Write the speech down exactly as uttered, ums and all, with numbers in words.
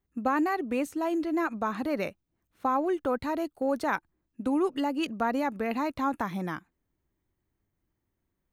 ᱵᱟᱱᱟᱨ ᱵᱮᱥᱞᱟᱭᱤᱱ ᱨᱮᱱᱟᱜ ᱵᱟᱦᱨᱮ ᱨᱮ ᱯᱷᱟᱩᱞ ᱴᱚᱴᱷᱟ ᱨᱮ ᱠᱳᱪ ᱟᱜ ᱫᱩᱲᱩᱵ ᱞᱟᱹᱜᱤᱫ ᱵᱟᱨᱭᱟ ᱵᱮᱲᱦᱟᱭ ᱴᱷᱟᱣ ᱛᱟᱦᱮᱸᱱᱟ ᱾